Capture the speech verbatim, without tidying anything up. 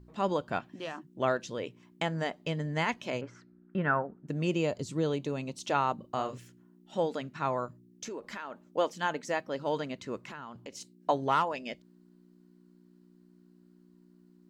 Publica, yeah. largely. And, the, and in that case, you know, the media is really doing its job of holding power to account. Well, it's not exactly holding it to account. It's allowing it.